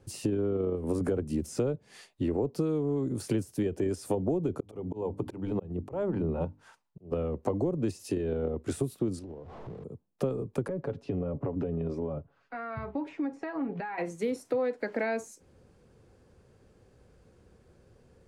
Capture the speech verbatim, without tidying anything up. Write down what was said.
возгордиться. И вот вследствие этой свободы, которая была употреблена неправильно, да, по гордости присутствует зло. Т- такая картина оправдания зла. В общем и целом, да, здесь стоит как раз